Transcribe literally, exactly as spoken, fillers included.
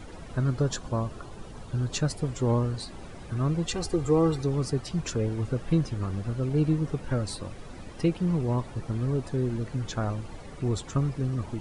and a Dutch clock, and a chest of drawers, and on the chest of drawers there was a tea tray with a painting on it of a lady with a parasol, taking a walk with a military-looking child who was trundling a hoop.